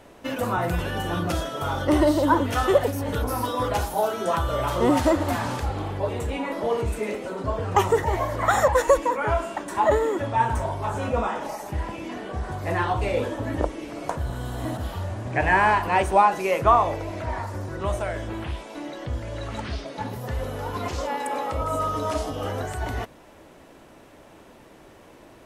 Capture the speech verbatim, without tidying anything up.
Holy water. Kung hindi may holy spirit, ano to pinag-holy? Girls, habang diba na ko, kasi gamay. Kana, okay. Kana, nice one. Sige, go. Closer.